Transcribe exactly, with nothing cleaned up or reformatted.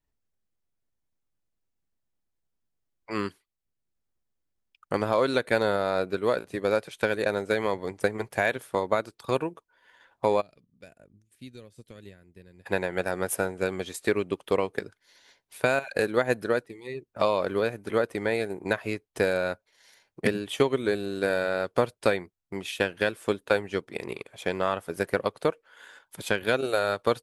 امم انا هقول لك، انا دلوقتي بدات اشتغل ايه. انا زي ما زي ما انت عارف، هو بعد التخرج هو بقى في دراسات عليا عندنا ان احنا نعملها، مثلا زي الماجستير والدكتوراه وكده. فالواحد دلوقتي مايل اه الواحد دلوقتي مايل ناحيه آه، الشغل البارت تايم، مش شغال فول تايم جوب يعني، عشان اعرف اذاكر اكتر. فشغال